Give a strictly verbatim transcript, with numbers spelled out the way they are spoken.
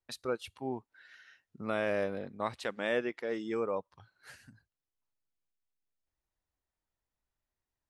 para tipo né, Norte América e Europa.